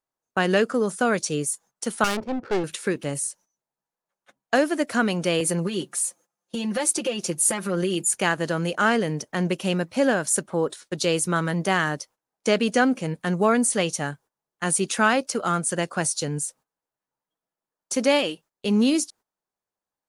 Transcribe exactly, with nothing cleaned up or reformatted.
by local authorities to find him proved fruitless. Over the coming days and weeks, he investigated several leads gathered on the island and became a pillar of support for Jay's mum and dad, Debbie Duncan and Warren Slater, as he tried to answer their questions. Today, in News